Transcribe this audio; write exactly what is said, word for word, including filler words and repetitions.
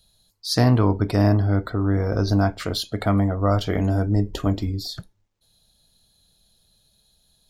Sandor began her career as an actress, becoming a writer in her mid-twenties.